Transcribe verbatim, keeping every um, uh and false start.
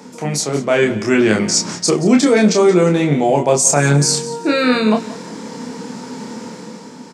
concerned by brilliance. So would you enjoy learning more about science? Hmm.